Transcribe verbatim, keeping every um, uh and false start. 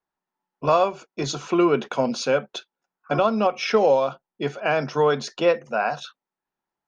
Love is a fluid concept, and I'm not sure if androids get that.